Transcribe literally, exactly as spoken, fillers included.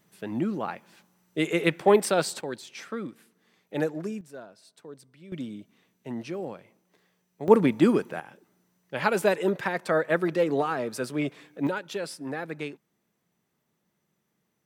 a new life. It, it points us towards truth, and it leads us towards beauty and joy. Well, what do we do with that? Now, how does that impact our everyday lives as we not just navigate